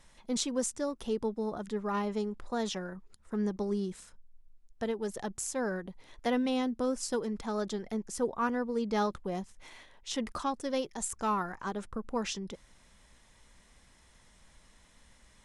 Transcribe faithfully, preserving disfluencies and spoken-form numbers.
and she was still capable of deriving pleasure from the belief. But it was absurd that a man both so intelligent and so honorably dealt with should cultivate a scar out of proportion to